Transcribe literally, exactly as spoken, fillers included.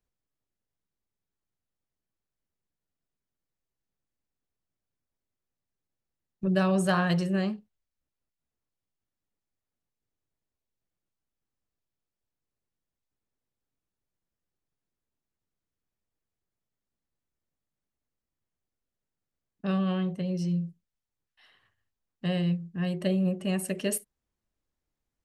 Mudar os ares, né? Ah, entendi. É, aí tem, tem essa questão.